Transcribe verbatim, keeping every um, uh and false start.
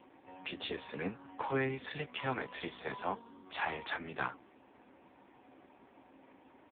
비티에스는 코웨이 슬립 케어 매트리스에서 잘 잡니다.